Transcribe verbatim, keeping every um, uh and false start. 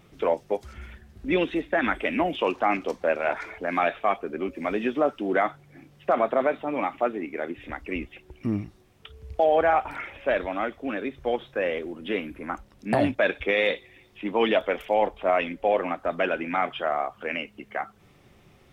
purtroppo, di un sistema che non soltanto per le malefatte dell'ultima legislatura stava attraversando una fase di gravissima crisi. Mm. Ora servono alcune risposte urgenti, ma non eh. perché si voglia per forza imporre una tabella di marcia frenetica,